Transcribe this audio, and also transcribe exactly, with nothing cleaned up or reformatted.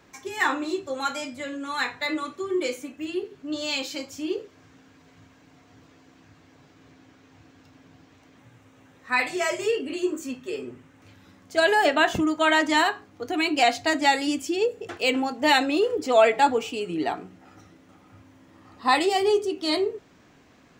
আজকে আমি তোমাদের জন্য একটা নতুন রেসিপি নিয়ে এসেছি। Hariyali green chicken. চলো এবার শুরু করা যাক। প্রথমে গ্যাসটা জ্বালিয়েছি, এর মধ্যে আমি জলটা বসিয়ে দিলাম। হারিয়ালি চিকেন